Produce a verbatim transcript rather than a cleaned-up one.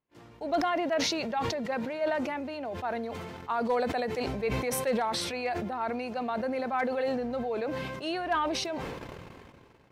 ഉപകാര്യദർശി doctor Gabriela ഗാംബിനോ പറഞ്ഞു. ആഗോളതലത്തിൽ വ്യത്യസ്ത രാഷ്ട്രീയ, ധാർമ്മിക, മത നിലപാടുകളിൽ നിന്നുപോലും ഈ ഒരു ആവശ്യം